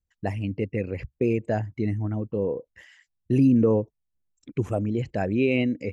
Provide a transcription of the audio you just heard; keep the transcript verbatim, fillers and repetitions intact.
la gente te respeta, tienes un auto lindo, tu familia está bien,